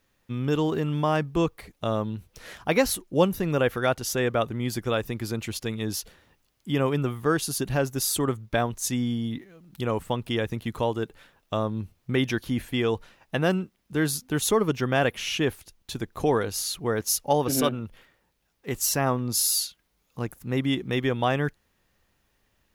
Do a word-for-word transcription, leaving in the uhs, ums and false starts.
middle in my book. Um, I guess one thing that I forgot to say about the music that I think is interesting is, you know, in the verses it has this sort of bouncy, you know, funky, I think you called it, um, major key feel. And then there's there's sort of a dramatic shift to the chorus where it's all of a mm-hmm. sudden it sounds like maybe maybe a minor